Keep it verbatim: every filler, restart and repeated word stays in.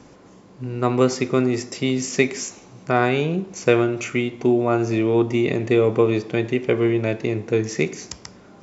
Number sequence is T six nine seven three two one zero D and date of birth is twenty February nineteen thirty six